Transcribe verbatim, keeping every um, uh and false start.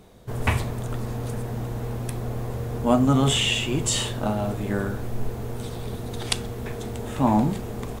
one little sheet of your foam.